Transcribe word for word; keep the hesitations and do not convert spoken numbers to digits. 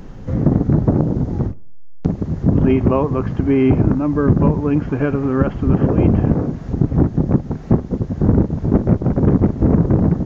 The lead boat looks to be a number of boat lengths ahead of the rest of the fleet.